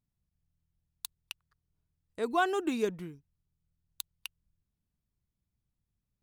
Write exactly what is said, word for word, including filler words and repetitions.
Egua no do yɛ dur.